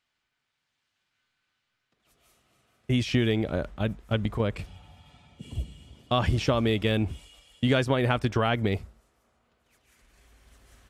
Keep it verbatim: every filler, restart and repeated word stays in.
He's shooting. I, I'd, I'd be quick. Ah, oh, he shot me again. You guys might have to drag me.